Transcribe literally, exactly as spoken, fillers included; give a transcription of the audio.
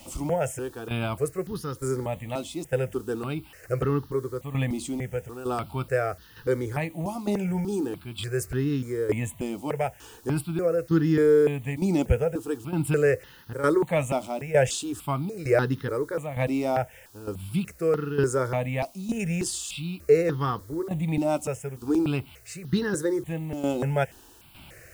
frumoasă care a fost propusă astăzi în matinal și este alături de noi, împreună cu producătorul emisiunii Petronela Cotea, Mihai, Oameni Lumină, căci despre ei este vorba. În studio alături de mine, pe toate frecvențele, Raluca Zaharia și familia, adică Raluca Zaharia, Victor Zaharia, Iris și Eva. Bună dimineața, sărut mâinile și bine ați venit în, în matinal.